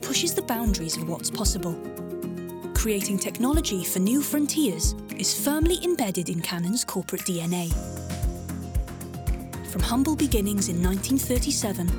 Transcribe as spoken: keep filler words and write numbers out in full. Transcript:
pushes the boundaries of what's possible. Creating technology for new frontiers is firmly embedded in Canon's corporate D N A. From humble beginnings in nineteen thirty-seven